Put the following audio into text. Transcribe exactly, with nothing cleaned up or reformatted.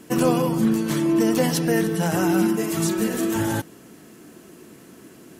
De despertar, despertar.